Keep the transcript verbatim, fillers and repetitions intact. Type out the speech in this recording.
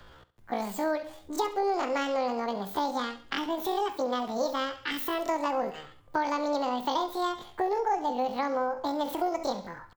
Cruz Azul ya pone una mano en la novena estrella al vencer en la final de ida a Santos Laguna por la mínima diferencia con un gol de Luis Romo en el segundo tiempo.